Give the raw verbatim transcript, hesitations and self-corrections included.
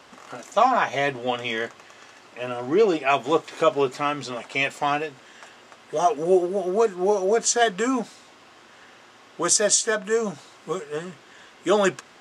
I thought I had one here, and I really, I've looked a couple of times and I can't find it. What, what, what, what what's that do? What's that step do? What, you only